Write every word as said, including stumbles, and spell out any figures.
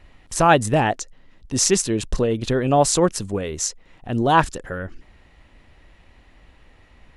Besides that, the sisters plagued her in all sorts of ways, and laughed at her.